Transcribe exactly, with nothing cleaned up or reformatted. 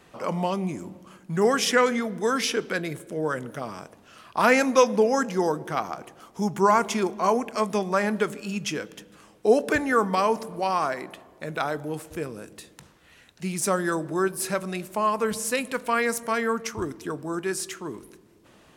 among you, nor shall you worship any foreign god. I am the Lord your God, who brought you out of the land of Egypt. Open your mouth wide, and I will fill it. These are your words, Heavenly Father. Sanctify us by your truth. Your word is truth.